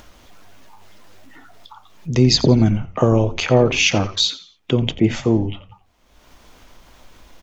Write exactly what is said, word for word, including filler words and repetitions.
These women are all card sharks, don't be fooled.